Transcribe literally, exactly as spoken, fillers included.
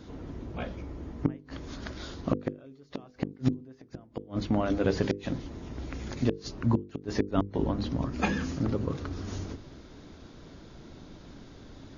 Mike. Mike. Okay, I'll just ask him to do this example once more in the recitation. Just go through this example once more in the book.